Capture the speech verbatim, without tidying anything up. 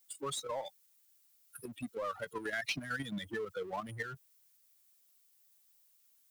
force at all. I think people are hyper-reactionary and they hear what they want to hear.